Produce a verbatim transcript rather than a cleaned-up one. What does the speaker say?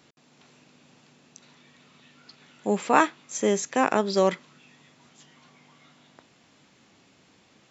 уфа цска обзор